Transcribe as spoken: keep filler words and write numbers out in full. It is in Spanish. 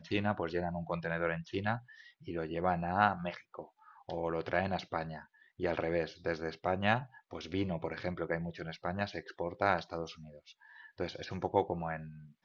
China, pues llenan un contenedor en China y lo llevan a México o lo traen a España. Y al revés, desde España, pues vino, por ejemplo, que hay mucho en España, se exporta a Estados Unidos. Entonces, es un poco como en,